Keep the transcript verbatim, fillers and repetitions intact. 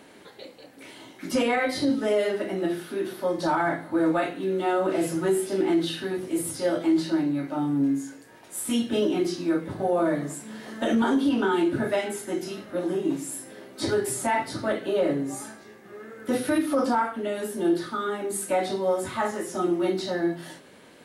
Dare to live in the fruitful dark, where what you know as wisdom and truth is still entering your bones, seeping into your pores. But monkey mind prevents the deep release, to accept what is. The fruitful dark knows no time, schedules, has its own winter,